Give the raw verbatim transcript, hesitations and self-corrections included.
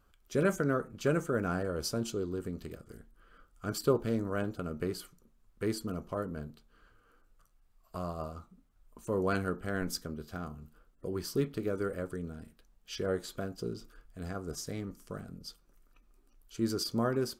Jennifer, Jennifer and I are essentially living together. I'm still paying rent on a base, basement apartment uh, for when her parents come to town, but we sleep together every night, share expenses, and have the same friends. She's the smartest,